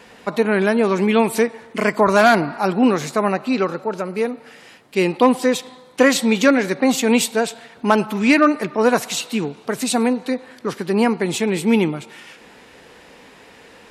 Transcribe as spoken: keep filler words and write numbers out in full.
Zapatero en el año dos mil once, recordarán, algunos estaban aquí y lo recuerdan bien, que entonces tres millones de pensionistas mantuvieron el poder adquisitivo, precisamente los que tenían pensiones mínimas.